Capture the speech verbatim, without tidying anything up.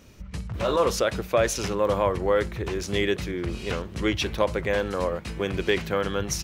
A lot of sacrifices, a lot of hard work is needed to, you know, reach a top again or win the big tournaments.